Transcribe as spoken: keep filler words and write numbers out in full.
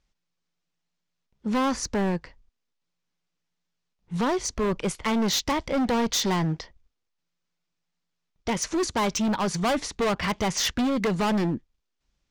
Wolfsburg. Wolfsburg ist eine Stadt in Deutschland. Das Fußballteam aus Wolfsburg hat das Spiel gewonnen.